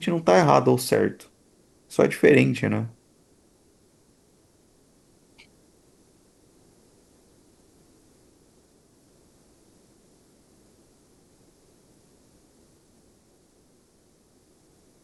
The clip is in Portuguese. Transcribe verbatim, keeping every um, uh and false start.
não tá errado ou certo. Só é diferente, né?